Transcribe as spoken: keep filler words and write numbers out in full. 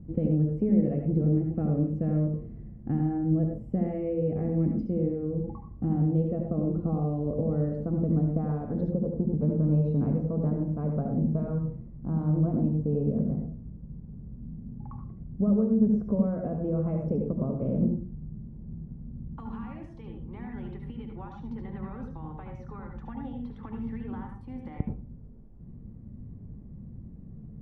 thing with Siri that I can do on my phone. So um, let's say I want to um, make a phone call or something like that, or just get a piece of information. I just hold down the side button. So um, let me see. Okay. What was the score of the Ohio State football game? Ohio State narrowly defeated Washington in the Rose Bowl by a score of twenty-eight to twenty-three last Tuesday.